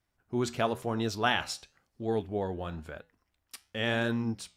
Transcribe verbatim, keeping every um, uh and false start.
who was California's last World War One vet. And